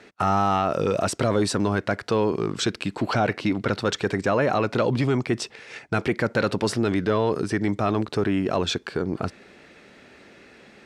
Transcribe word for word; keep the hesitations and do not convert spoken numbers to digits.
a, a správajú sa mnohé takto, všetky kuchárky, upratovačky a tak ďalej, ale teda obdivujem, keď napríklad teda to posledné video s jedným pánom, ktorý, ale však